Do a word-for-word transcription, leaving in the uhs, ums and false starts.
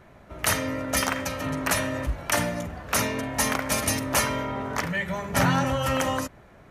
Me contaron